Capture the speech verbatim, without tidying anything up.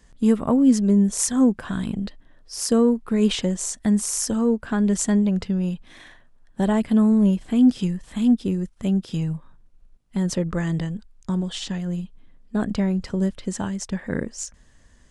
You have always been so kind, so gracious, and so condescending to me that I can only thank you, thank you, thank you, answered Brandon, almost shyly, not daring to lift his eyes to hers.